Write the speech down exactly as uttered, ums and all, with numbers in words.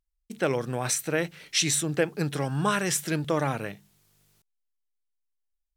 noastre și suntem într-o mare strâmtorare.